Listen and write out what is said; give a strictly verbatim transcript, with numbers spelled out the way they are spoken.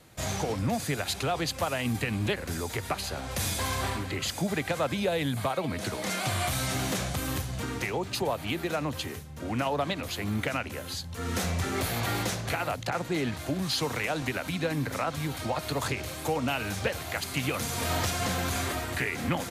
Conoce las claves para entender lo que pasa. Descubre cada día El Barómetro. De ocho a diez de la noche, una hora menos en Canarias. Cada tarde el pulso real de la vida en Radio cuatro G con Albert Castillón. Que no